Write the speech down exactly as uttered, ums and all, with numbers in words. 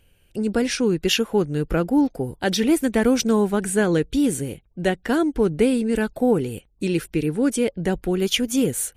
Небольшую пешеходную прогулку от железнодорожного вокзала Пизы до Кампо-дей-Мираколи, или в переводе «до поля чудес»,